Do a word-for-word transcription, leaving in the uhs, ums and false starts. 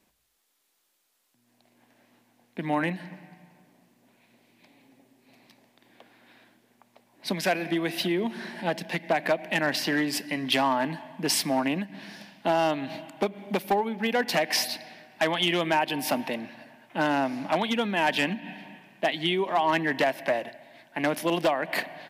Good morning. So I'm excited to be with you uh, to pick back up in our series in John this morning. Um, but before we read our text, I want you to imagine something. Um, I want you to imagine that you are on your deathbed. I know it's a little dark,